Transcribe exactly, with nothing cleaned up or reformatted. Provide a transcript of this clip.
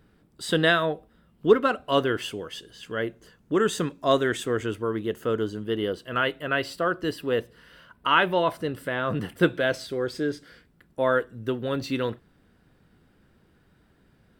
So now, what about other sources, right? What are some other sources where we get photos and videos? And I and I start this with, I've often found that the best sources are the ones you don't